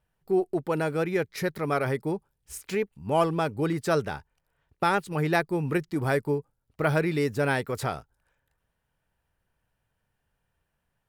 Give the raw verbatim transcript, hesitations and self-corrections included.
को उपनगरीय क्षेत्रमा रहेको स्ट्रिप मलमा गोली चल्दा पाँच महिलाको मृत्यु भएको प्रहरीले जनाएको छ।